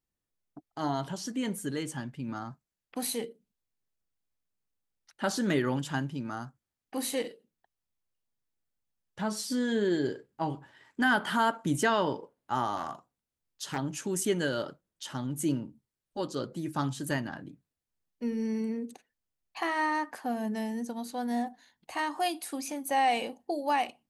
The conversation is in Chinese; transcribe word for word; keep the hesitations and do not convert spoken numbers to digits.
啊、它是电子类产品吗？不是，它是美容产品吗？不是，它是哦，那它比较啊、常出现的场景或者地方是在哪里？嗯，它可能怎么说呢？它会出现在户外，